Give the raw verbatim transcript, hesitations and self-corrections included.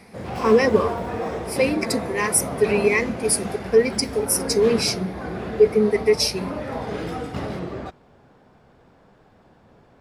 However, failed to grasp the realities of the political situation within the duchy.